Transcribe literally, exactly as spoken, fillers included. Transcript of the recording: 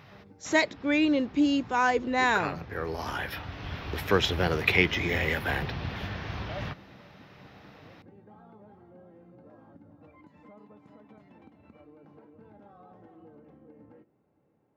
Set green in P five now. Up here live. The first event of the K G A event.